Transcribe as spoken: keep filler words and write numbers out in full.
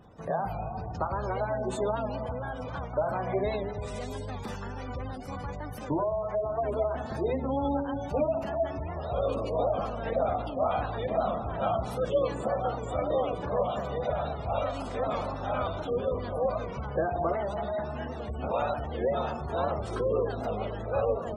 Ya, tangan kanan disilang, tangan kiri. Dua, dua, itu, dua, tiga, empat, lima, enam, tujuh, satu, satu, dua, tiga, empat, lima, enam, tujuh, dua. Ya, boleh. Dua, tiga, empat, tujuh, satu.